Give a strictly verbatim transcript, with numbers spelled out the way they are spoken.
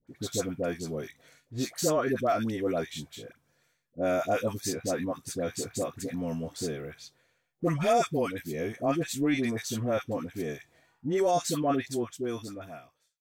for seven days a week. He's excited about a new relationship. Uh, obviously, it's eight months ago, so it started to get more and more serious. From her point of view, I'm just reading this from her point of view. You are some money towards bills in the house.